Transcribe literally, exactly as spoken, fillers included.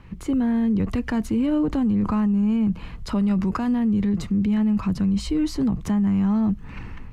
하지만 여태까지 해오던 일과는 전혀 무관한 일을 준비하는 과정이 쉬울 순 없잖아요.